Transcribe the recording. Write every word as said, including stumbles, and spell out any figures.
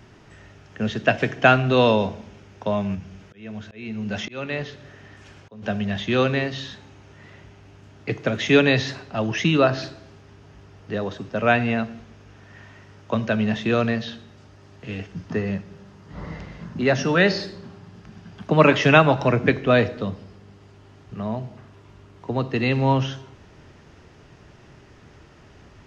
que nos está afectando con, veíamos ahí, inundaciones, contaminaciones, extracciones abusivas de agua subterránea, contaminaciones, este, y a su vez, ¿cómo reaccionamos con respecto a esto? ¿No? ¿Cómo tenemos